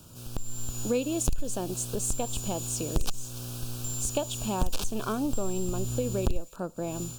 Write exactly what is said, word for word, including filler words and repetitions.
Radius presents the Sketchpad series. Sketchpad is an ongoing monthly radio program